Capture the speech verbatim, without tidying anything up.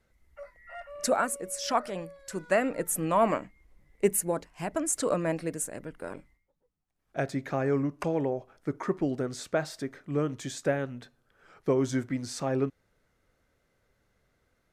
To us, it's shocking. To them, it's normal. It's what happens to a mentally disabled girl. At Ikayo Lutolo, the crippled and spastic learn to stand. Those who've been silent